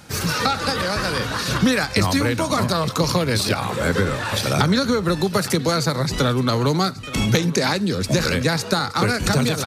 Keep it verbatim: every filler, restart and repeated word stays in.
Bájale, bájale. Mira, no, estoy hombre, un poco no. hasta los cojones. Ya, hombre, pero ¿será? A mí lo que me preocupa es que puedas arrastrar una broma veinte años. Deja, ya está. Ahora cambia.